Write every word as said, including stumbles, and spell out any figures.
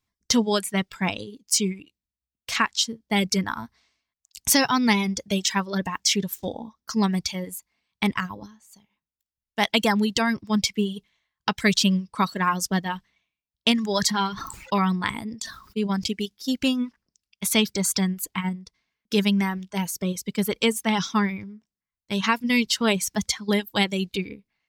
towards their prey to catch their dinner. So on land, they travel at about two to four kilometers an hour. So, but again, we don't want to be approaching crocodiles, whether in water or on land. We want to be keeping a safe distance and giving them their space because it is their home. They have no choice but to live where they do.